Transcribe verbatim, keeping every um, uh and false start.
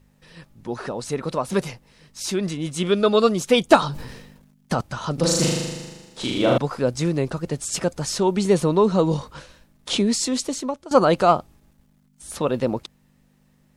僕が教えることは全て瞬時に自分のものにしていった。たった半年で君は僕がじゅうねんかけて培ったショービジネスのノウハウを吸収してしまったじゃないか。それでも